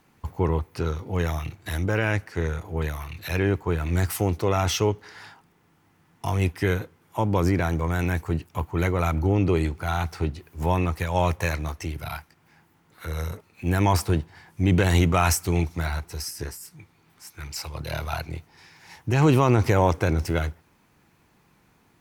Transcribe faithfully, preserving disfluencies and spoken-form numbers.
akkor ott olyan emberek, olyan erők, olyan megfontolások, amik abba az irányba mennek, hogy akkor legalább gondoljuk át, hogy vannak-e alternatívák. Nem azt, hogy miben hibáztunk, mert hát ezt, ezt, ezt nem szabad elvárni. De hogy vannak-e alternatívák?